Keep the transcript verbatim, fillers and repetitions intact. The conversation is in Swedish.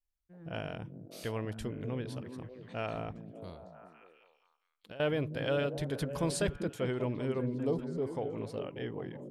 Uh, det var de ju tvungna att visa liksom. Uh, jag vet inte, jag tyckte typ konceptet för hur de, hur de la upp showen och sådär, det var ju